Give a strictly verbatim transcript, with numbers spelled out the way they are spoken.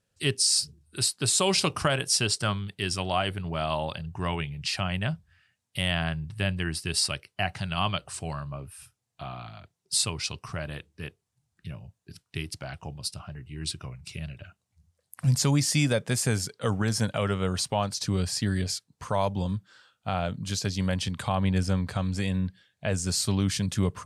it's the social credit system is alive and well and growing in China. And then there's this like economic form of uh, social credit that, you know, it dates back almost one hundred years ago in Canada. And so we see that this has arisen out of a response to a serious problem. Uh, just as you mentioned, communism comes in as the solution to a